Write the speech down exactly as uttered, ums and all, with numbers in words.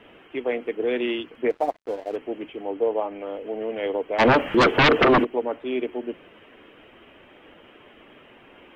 perspectiva integrării de facto a Republicii Moldova în Uniunea Europeană, efortul diplomației Republicii